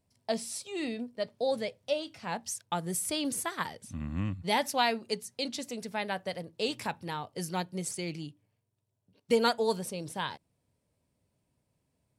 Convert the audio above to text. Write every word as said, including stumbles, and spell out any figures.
assume that all the A cups are the same size. Mm-hmm. That's why it's interesting to find out that an A cup now is not necessarily, they're not all the same size.